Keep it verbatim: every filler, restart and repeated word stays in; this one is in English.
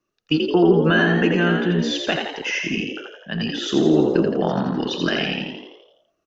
The old man began to inspect the sheep, and he saw the one was lame.